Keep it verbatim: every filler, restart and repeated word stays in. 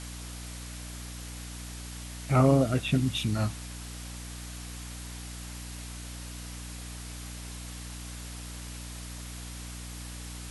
اه açılmışsın ha.